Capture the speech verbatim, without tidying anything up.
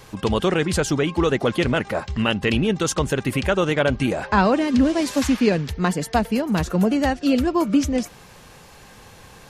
Automotor revisa su vehículo de cualquier marca. Mantenimientos con certificado de garantía. Ahora nueva exposición, más espacio, más comodidad y el nuevo Business